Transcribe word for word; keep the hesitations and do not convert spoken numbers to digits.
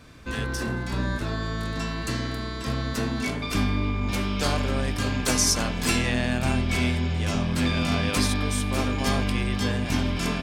Roikun tässä vieläkin ja vielä joskus varmaankin tehdään.